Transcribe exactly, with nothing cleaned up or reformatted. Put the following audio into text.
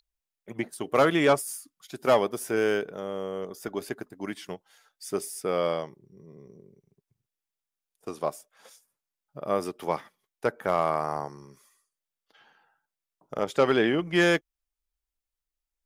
ми се оправили и аз ще трябва да се а, съглася категорично с, а, с вас а, за това. Така. Щабеле Юге,